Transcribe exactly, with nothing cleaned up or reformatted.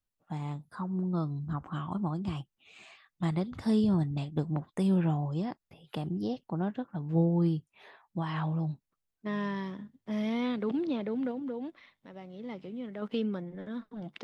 và không ngừng học hỏi mỗi ngày. Mà đến khi mà mình đạt được mục tiêu rồi á, thì cảm giác của nó rất là vui, wow luôn. À, à đúng nha, đúng đúng đúng. Mà bà nghĩ là kiểu như là đôi khi mình nó mục